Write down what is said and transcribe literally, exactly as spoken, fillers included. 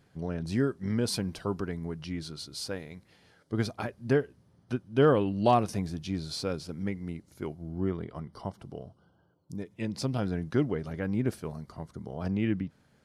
lens. You're misinterpreting what Jesus is saying, because I there th- there are a lot of things that Jesus says that make me feel really uncomfortable, and sometimes in a good way. Like I need to feel uncomfortable. I need to be